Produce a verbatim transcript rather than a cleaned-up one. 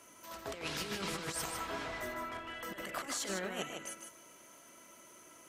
They're universal. But the question remains,